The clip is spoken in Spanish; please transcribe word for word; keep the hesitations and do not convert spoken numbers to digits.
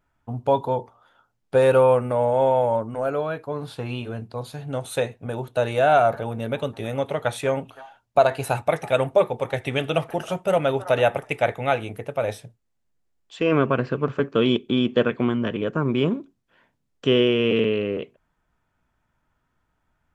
un poco, pero no, no lo he conseguido. Entonces, no sé, me gustaría reunirme contigo en otra ocasión para quizás practicar un poco, porque estoy viendo unos cursos, pero me gustaría practicar con alguien. ¿Qué te parece? Sí, me parece perfecto. Y, y te recomendaría también que